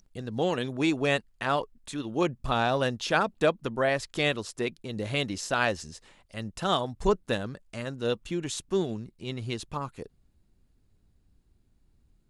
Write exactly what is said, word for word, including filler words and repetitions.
In the morning, we went out to the wood pile and chopped up the brass candlestick into handy sizes, and Tom put them and the pewter spoon in his pocket.